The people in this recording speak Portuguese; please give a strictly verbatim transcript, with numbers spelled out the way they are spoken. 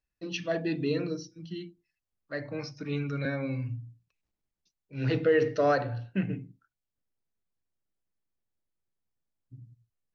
a gente vai bebendo, assim, que vai construindo, né, um, um repertório.